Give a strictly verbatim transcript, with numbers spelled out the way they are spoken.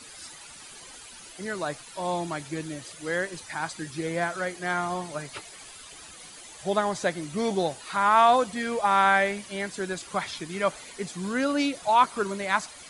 And you're like, oh my goodness, where is Pastor Jay at right now? Like, hold on one second. Google, how do I answer this question? You know, it's really awkward when they ask,